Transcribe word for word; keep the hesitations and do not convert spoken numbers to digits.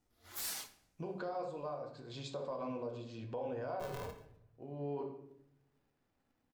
No caso lá, que a gente está falando lá de, de balneário, o,